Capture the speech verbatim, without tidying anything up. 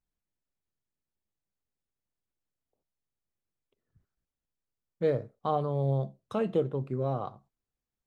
ええ、あの書いてる時は